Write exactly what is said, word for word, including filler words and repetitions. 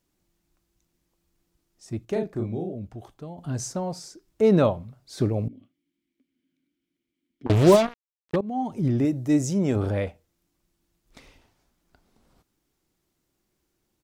Ces quelques mots ont pourtant un sens énorme, selon moi. Pour voir comment il les désignerait.